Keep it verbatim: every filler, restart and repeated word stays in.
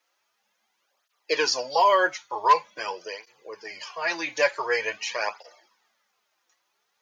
It is a large Baroque building with a highly decorated chapel.